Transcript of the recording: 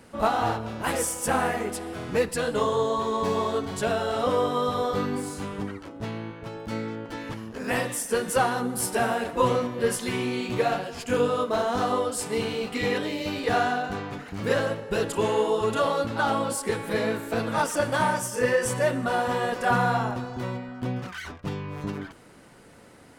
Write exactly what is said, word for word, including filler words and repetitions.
Eiszeit mitten unter uns. Letzten Samstag Bundesliga, Stürmer aus Nigeria wird bedroht und ausgepfiffen, Rassenass ist immer da.